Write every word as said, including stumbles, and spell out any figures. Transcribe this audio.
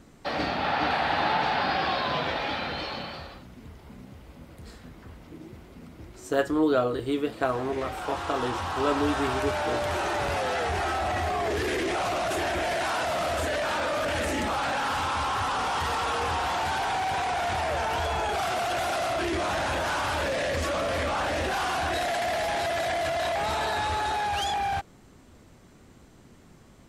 Sétimo lugar, River Calão, lá Fortaleza. Lanús e River Plate.